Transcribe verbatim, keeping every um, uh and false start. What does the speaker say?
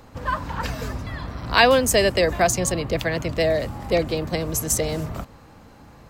I wouldn't say that they were pressing us any different. I think their their game plan was the same.